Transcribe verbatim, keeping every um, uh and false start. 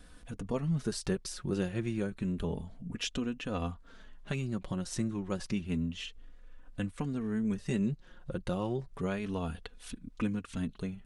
At the bottom of the steps was a heavy oaken door, which stood ajar, hanging upon a single rusty hinge, and from the room within a dull grey light f glimmered faintly.